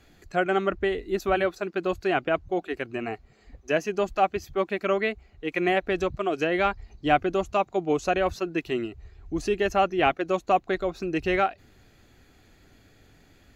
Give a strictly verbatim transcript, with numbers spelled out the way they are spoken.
Third number पे इस वाले ऑप्शन पे दोस्तों यहाँ पे आपको ओके कर देना है। जैसे दोस्तों आप इस पे ओके करोगे एक नया पेज ओपन हो जाएगा। यहाँ पे दोस्तों आपको बहुत सारे ऑप्शन दिखेंगे। उसी के साथ यहाँ पे दोस्तों आपको एक ऑप्शन दिखेगा